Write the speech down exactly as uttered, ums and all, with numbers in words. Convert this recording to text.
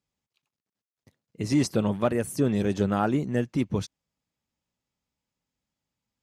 Esistono variazioni regionali nel tipo